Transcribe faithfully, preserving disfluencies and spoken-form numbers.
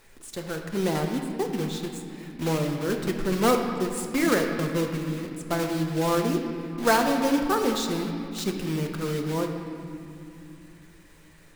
To her commands and wishes. Moreover, to promote the spirit of obedience by rewarding rather than punishing, she can make her reward